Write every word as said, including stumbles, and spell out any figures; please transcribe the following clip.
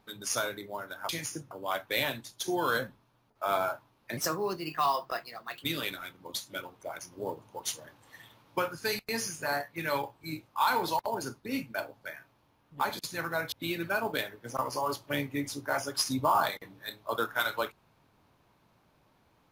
and decided he wanted to have a chance to a live band to tour it. Uh, and, and so who did he call? But you know, Mike Neely and I, the most metal guys in the world, of course, right? But the thing is, is that you know, he, I was always a big metal fan. I just never got to be in a metal band because I was always playing gigs with guys like Steve Vai and, and other kind of like